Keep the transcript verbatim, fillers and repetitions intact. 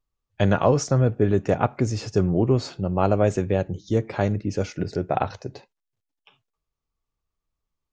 Eine Ausnahme bildet der abgesicherte Modus, normalerweise werden hier keine dieser Schlüssel beachtet.